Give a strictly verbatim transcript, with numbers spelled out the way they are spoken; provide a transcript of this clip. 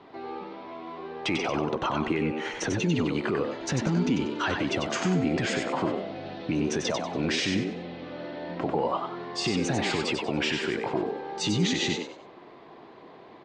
这条路的旁边曾经有一个在当地还比较出名的水库，名字叫红狮。不过现在说起红狮水库，即使是